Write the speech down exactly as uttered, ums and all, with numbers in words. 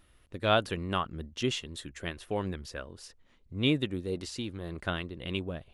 The gods are not magicians who transform themselves. Neither do they deceive mankind in any way.